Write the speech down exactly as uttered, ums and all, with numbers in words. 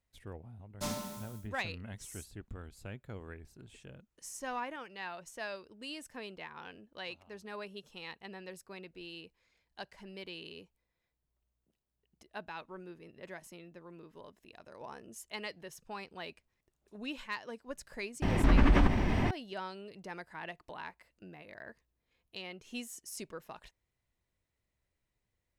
Extra wild, right? That would be right. some extra super psycho racist shit. So I don't know. So Lee is coming down. Like, uh-huh. there's no way he can't. And then there's going to be a committee about removing, addressing the removal of the other ones. And at this point, like, we had, like, what's crazy is, like, we have a young Democratic black mayor, and he's super fucked.